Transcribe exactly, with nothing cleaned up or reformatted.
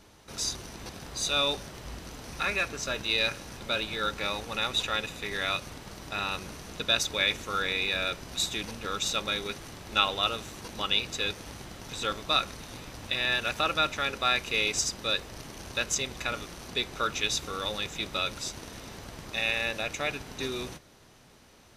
So, I got this idea about a year ago when I was trying to figure out um, the best way for a uh, student or somebody with not a lot of money to preserve a bug. And I thought about trying to buy a case, but that seemed kind of a big purchase for only a few bugs. And I tried to do